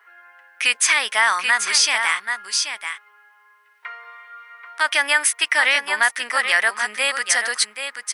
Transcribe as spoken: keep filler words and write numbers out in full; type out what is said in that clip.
그 차이가 어마무시하다. 어마무시하다. 허경영 스티커를 몸 아픈 곳 여러 군데에 붙여도